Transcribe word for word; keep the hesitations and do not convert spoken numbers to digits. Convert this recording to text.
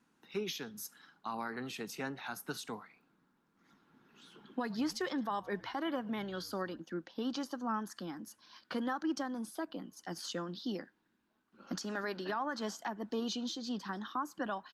patience, our Ren Xueqian has the story. What used to involve repetitive manual sorting through pages of long scans could now be done in seconds, as shown here. A team of radiologists at the Beijing Shijitan Hospital